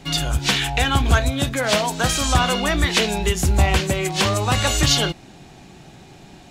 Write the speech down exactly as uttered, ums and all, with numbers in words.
And I'm hunting your girl. That's a lot of women in this man-made world, like a fisherman.